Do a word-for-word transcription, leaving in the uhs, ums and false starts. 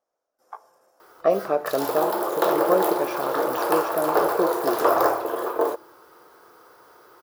Einparkrempler sind ein häufiger Schaden an Stillstand und Wildvögeln.